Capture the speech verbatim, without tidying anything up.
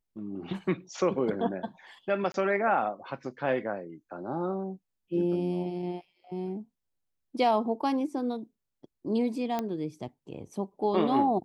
うん、そうだよね。でまあ、それが初海外かな。えー、じゃあ他にそのニュージーランドでしたっけ？そこの